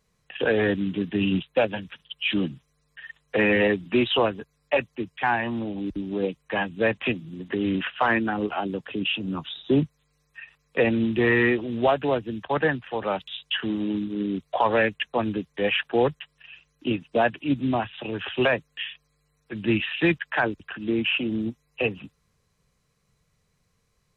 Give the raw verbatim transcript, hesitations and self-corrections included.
and the seventh of June. Uh, this was at the time we were gazetting the final allocation of seats. And uh, what was important for us to correct on the dashboard is that it must reflect the seat calculation as